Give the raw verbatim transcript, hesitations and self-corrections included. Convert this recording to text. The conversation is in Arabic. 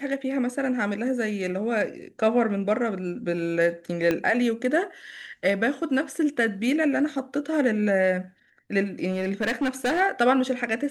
حاجة فيها مثلا هعمل لها زي اللي هو كفر من بره بال... بال... بالقلي وكده. آه، باخد نفس التتبيلة اللي انا حطيتها لل... لل... يعني للفراخ نفسها، طبعا مش الحاجات